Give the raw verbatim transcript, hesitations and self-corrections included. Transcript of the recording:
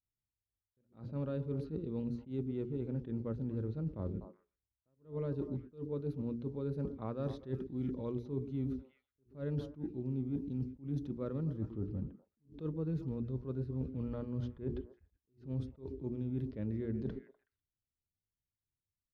আসাম রাইফেলসে এবং সিএপিএফে এখানে ten percent reservation পাবে। তারপরে বলা হয়েছে Uttar Pradesh, Madhya Pradesh and other state will also give preference two Agniveer in police department recruitment. Uttar Pradesh, Madhya Pradesh এবং অন্যান্য স্টেট এই সমস্ত অগ্নিবীর ক্যান্ডিডেটদের